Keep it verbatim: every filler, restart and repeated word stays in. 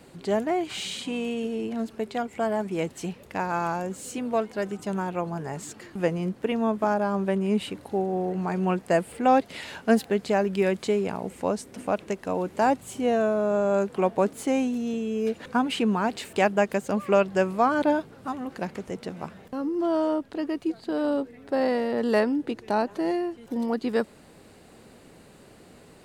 Gele și în special floarea vieții, ca simbol tradițional românesc. Venind primăvara, am venit și cu mai multe flori, în special ghiocei au fost foarte căutați, clopoței, am și maci, chiar dacă sunt flori de vară, am lucrat câte ceva. Am uh, pregătit uh, pe lemn pictate cu motive